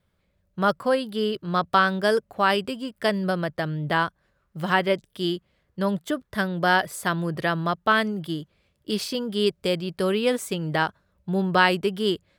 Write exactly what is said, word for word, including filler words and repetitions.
ꯃꯈꯣꯏꯒꯤ ꯃꯄꯥꯡꯒꯜ ꯈ꯭ꯋꯥꯏꯗꯒꯤ ꯀꯟꯕ ꯃꯇꯝꯗ ꯚꯥꯔꯠꯀꯤ ꯅꯣꯡꯆꯨꯞ ꯊꯪꯕ ꯁꯃꯨꯗ꯭ꯔ ꯃꯄꯥꯟꯒꯤ ꯏꯁꯤꯡꯒꯤ ꯇꯦꯔꯤꯇꯣꯔꯤꯌꯜꯁꯤꯡꯗ ꯃꯨꯝꯕꯥꯏꯗꯒꯤ